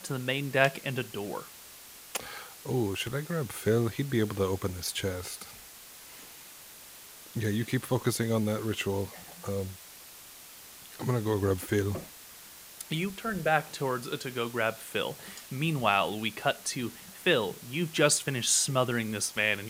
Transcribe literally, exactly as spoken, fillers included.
to the main deck and a door. Oh, should I grab Phil? He'd be able to open this chest. Yeah, you keep focusing on that ritual. Um, I'm gonna go grab Phil. You turn back towards uh, to go grab Phil. Meanwhile, we cut to Phil. You've just finished smothering this man, and